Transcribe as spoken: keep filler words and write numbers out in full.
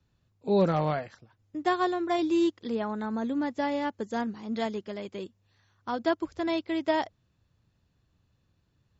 او راوایخله. دغه لومړی لیک له یو نامعلومه ځایه په ځان باندې را لېږلی دی او دا پوښتنه یې کړې ده